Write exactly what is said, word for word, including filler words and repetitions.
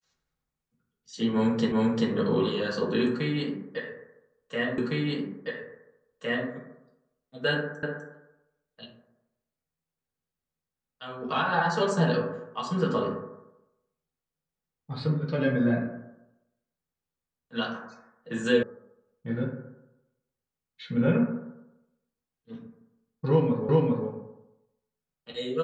شي ممكن ممكن نقول يا صديقي كم كم عدد، أو آه سؤال سهل أوي. عاصمة إيطاليا. عاصمة إيطاليا ميلان. لا. إزاي؟ إيه ده؟ مش ميلانو؟ روما روما روما روما. أيوه